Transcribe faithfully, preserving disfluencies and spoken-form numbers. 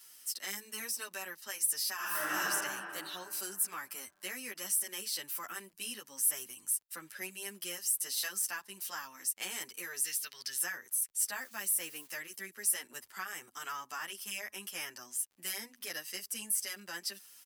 And there's no better place to shop for Mother's Day than Whole Foods Market. They're your destination for unbeatable savings. From premium gifts to show-stopping flowers and irresistible desserts. Start by saving thirty-three percent with Prime on all body care and candles. Then get a fifteen-stem bunch of